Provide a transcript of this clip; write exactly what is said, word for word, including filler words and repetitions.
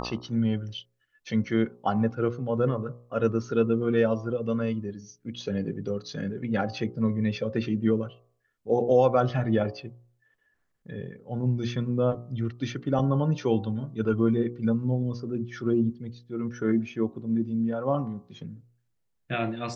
çekilmeyebilir. Çünkü anne tarafım Adanalı. Arada sırada böyle yazları Adana'ya gideriz. Üç senede bir, dört senede bir. Gerçekten o güneşi ateş ediyorlar. O, o haberler gerçek. Ee, onun dışında yurt dışı planlaman hiç oldu mu? Ya da böyle planın olmasa da şuraya gitmek istiyorum, şöyle bir şey okudum dediğin bir yer var mı yurt dışında? Yani